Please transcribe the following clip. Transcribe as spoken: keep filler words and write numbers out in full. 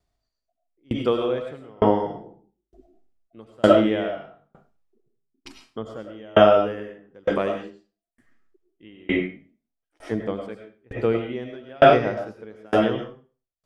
Y todo eso no, no salía, no salía de, del país. Y entonces estoy viendo ya desde hace tres años